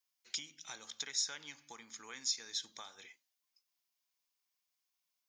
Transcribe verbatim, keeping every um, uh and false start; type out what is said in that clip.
esquí a los tres años por influencia de su padre.